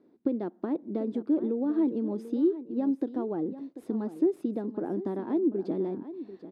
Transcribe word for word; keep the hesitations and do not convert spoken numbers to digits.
pendapat dan juga luahan emosi yang terkawal semasa sidang perantaraan berjalan.